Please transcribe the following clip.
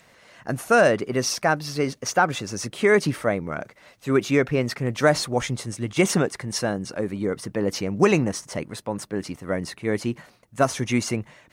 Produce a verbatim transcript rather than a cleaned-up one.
And third, it establishes, establishes a security framework through which Europeans can address Washington's legitimate concerns over Europe's ability and willingness to take responsibility for their own security, thus reducing